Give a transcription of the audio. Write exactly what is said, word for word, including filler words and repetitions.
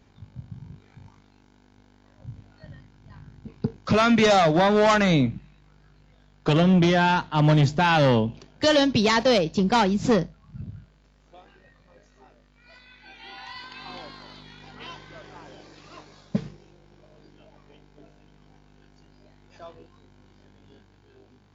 Colombia, one warning. Colombia amonestado. 哥伦比亚队警告一次。